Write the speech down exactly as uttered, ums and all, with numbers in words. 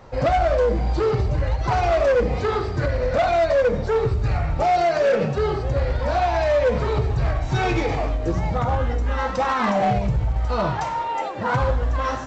It's calling my body, uh, calling my